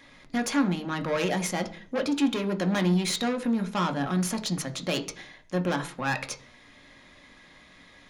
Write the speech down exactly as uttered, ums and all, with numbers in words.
Now tell me, my boy, I said, what did you do with the money you stole from your father on such and such a date? The bluff worked.